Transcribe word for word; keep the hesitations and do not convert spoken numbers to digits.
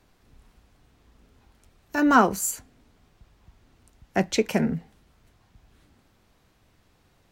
A mouse. A chicken.